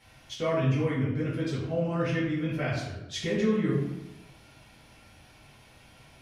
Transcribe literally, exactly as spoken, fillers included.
Start enjoying the benefits of homeownership even faster. Schedule your